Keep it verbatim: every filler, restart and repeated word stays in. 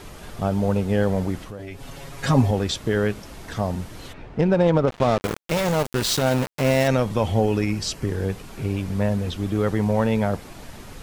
on Morning Air when we pray, "Come, Holy Spirit, come." In the name of the Father, and of the Son, and of the Holy Spirit. Amen. As we do every morning, our